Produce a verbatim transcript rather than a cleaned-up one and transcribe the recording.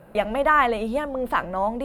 ยังไม่ได้เลยไอ้เหี้ยมึงสั่งน้องดิ